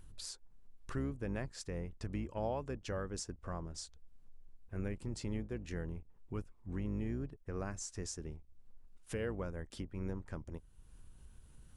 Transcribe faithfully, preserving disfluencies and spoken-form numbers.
proved the next day to be all that Jarvis had promised, and they continued their journey with renewed elasticity, fair weather keeping them company.